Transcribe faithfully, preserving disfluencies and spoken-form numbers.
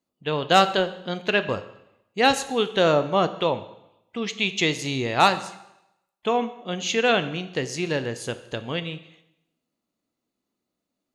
Deodată întrebă: "Ia ascultă, mă, Tom, tu știi ce zi e azi?" Tom înșiră în minte zilele săptămânii